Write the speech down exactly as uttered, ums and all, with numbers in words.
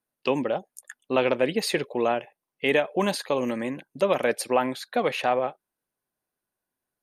d'ombra, la graderia circular era un escalonament de barrets blancs que baixava